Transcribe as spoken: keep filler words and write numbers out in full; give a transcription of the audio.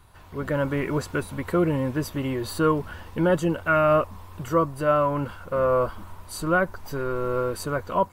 we're gonna be we're supposed to be coding in this video. So imagine a drop down uh, select uh, select option.